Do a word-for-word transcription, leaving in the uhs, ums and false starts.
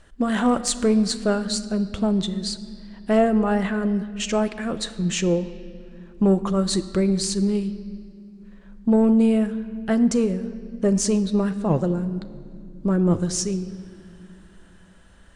My heart springs first and plunges, ere my hand strike out from shore. More close it brings to me, more near and dear than seems my fatherland, my mother sea.